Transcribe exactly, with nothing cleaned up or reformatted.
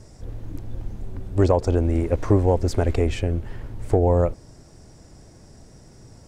resulted in the approval of this medication for